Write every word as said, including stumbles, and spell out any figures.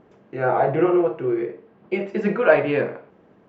Yeah, I do not know what to. It's it's a good idea.